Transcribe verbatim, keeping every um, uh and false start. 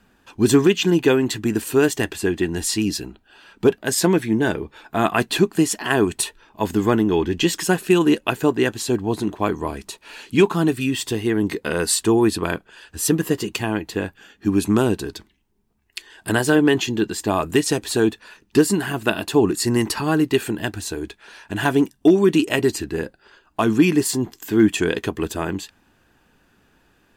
was originally going to be the first episode in the season, but as some of you know, uh, I took this out of the running order just because I feel the I felt the episode wasn't quite right. You're kind of used to hearing uh, stories about a sympathetic character who was murdered. And as I mentioned at the start, this episode doesn't have that at all. It's an entirely different episode. And having already edited it, I re-listened through to it a couple of times.